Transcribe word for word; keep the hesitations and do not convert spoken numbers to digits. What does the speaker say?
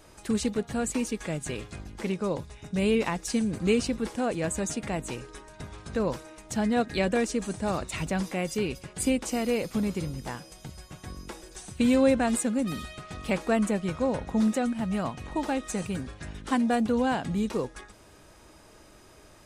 두 시부터 세 시까지, 그리고 매일 아침 네 시부터 여섯 시까지, 또 저녁 여덟 시부터 자정까지 세 차례 보내드립니다. 브이오에이 방송은 객관적이고 공정하며 포괄적인 한반도와 미국,